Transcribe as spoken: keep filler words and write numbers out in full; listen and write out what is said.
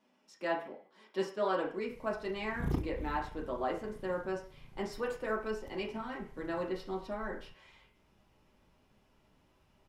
Schedule. Just fill out a brief questionnaire to get matched with a licensed therapist and switch therapists anytime for no additional charge.